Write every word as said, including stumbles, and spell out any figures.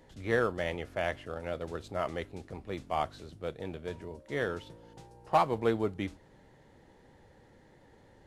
gear manufacturer, in other words, not making complete boxes but individual gears, probably would be